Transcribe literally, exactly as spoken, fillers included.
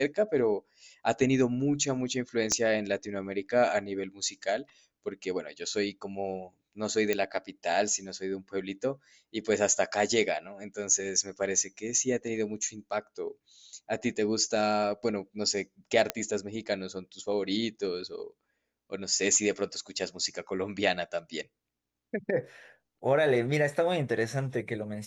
cerca, pero ha tenido mucha, mucha influencia en Latinoamérica a nivel musical, porque bueno, yo soy como, no soy de la capital, sino soy de un pueblito, y pues hasta acá llega, ¿no? Entonces me parece que sí ha tenido mucho impacto. ¿A ti te gusta, bueno, no sé, qué artistas mexicanos son tus favoritos? O, o no sé si de pronto escuchas música colombiana también. Órale, mira, está muy interesante que lo menciones.